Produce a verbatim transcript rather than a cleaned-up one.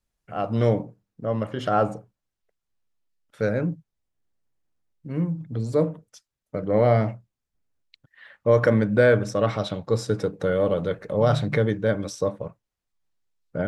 على النوم، لو مفيش عزا. فاهم. مم، بالظبط. فاللي هو هو كان متضايق بصراحة عشان قصة الطيارة ده، هو عشان كده بيتضايق من السفر.